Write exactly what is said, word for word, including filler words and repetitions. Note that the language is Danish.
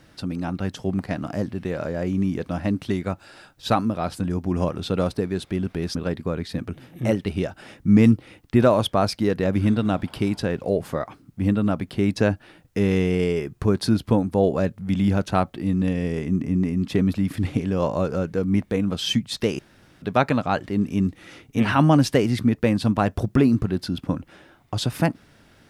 som ingen andre i truppen kan, og alt det der, og jeg er enig i, at når han klikker sammen med resten af Liverpool-holdet, så er det også der, vi har spillet bedst, med et rigtig godt eksempel. Mm. Alt det her. Men det, der også bare sker, det er, at vi henter Naby Keita et år før. Vi henter Naby Keita øh, på et tidspunkt, hvor at vi lige har tabt en, øh, en, en, en Champions League-finale, og, og, og midtbanen var sygt stat. Det var generelt en, en, en hamrende statisk midtbane, som var et problem på det tidspunkt. Og så fandt